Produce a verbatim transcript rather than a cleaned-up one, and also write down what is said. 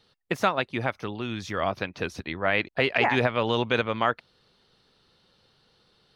it's not like you have to lose your authenticity, right? I, yeah. I do have a little bit of a mark.